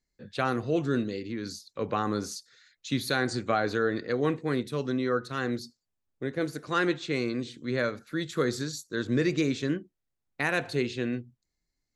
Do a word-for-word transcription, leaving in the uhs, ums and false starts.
John Holdren made. He was Obama's chief science advisor. And at one point, he told the New York Times, when it comes to climate change, we have three choices. There's mitigation, adaptation,